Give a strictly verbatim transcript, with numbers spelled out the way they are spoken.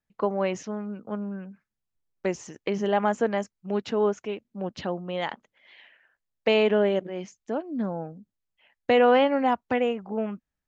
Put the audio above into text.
Como es un, un, pues es el Amazonas, mucho bosque, mucha humedad, pero de resto no. Pero ven una pregunta.